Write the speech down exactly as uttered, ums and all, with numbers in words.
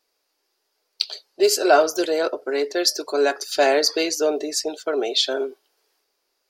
This allows the rail operators to collect fares based on this information.